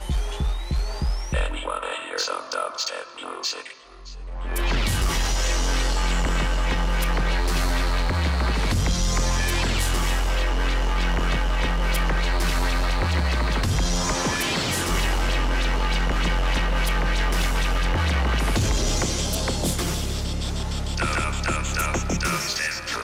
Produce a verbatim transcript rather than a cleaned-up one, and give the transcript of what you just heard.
And we wanna hear some dubstep music.